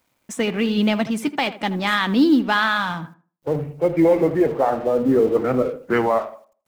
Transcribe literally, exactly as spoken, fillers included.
เสรีในวันที่สิบแปดกันยานี้ว่าก็ที่ว่าระเบียบการการเดียวกันนั่นแหละแต่ว่า